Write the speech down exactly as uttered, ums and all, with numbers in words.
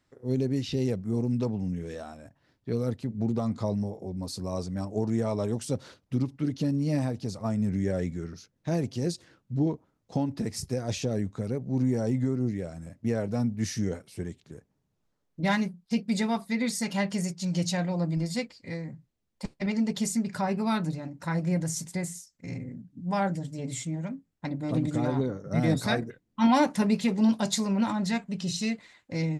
Öyle bir şey yap, yorumda bulunuyor yani. Diyorlar ki buradan kalma olması lazım. Yani o rüyalar, yoksa durup dururken niye herkes aynı rüyayı görür? Herkes bu kontekste aşağı yukarı bu rüyayı görür yani. Bir yerden düşüyor sürekli. Yani tek bir cevap verirsek herkes için geçerli olabilecek. E, temelinde kesin bir kaygı vardır yani. Kaygı ya da stres e, vardır diye düşünüyorum. Hani böyle Tabii bir rüya kaygı, he, görüyorsak. kaygı. Ama tabii ki bunun açılımını ancak bir kişi e,